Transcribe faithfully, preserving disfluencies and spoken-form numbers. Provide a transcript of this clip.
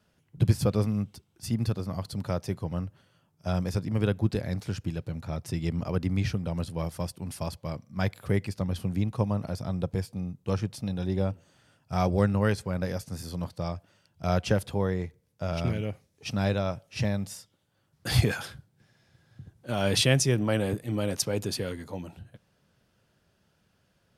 Du bist zweitausendsieben, zweitausendacht zum K C gekommen. Ähm, es hat immer wieder gute Einzelspieler beim K C gegeben, aber die Mischung damals war fast unfassbar. Mike Craig ist damals von Wien gekommen, als einer der besten Torschützen in der Liga. Uh, Warren Norris war in der ersten Saison noch da. Uh, Jeff Torrey, uh, Schneider, Schneider, Chance. Ja. Uh, Chance ist in meine, in meine zweites Jahr gekommen.